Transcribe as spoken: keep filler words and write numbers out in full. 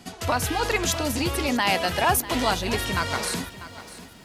Посмотрим, что зрители на этот раз подложили в кинокассу.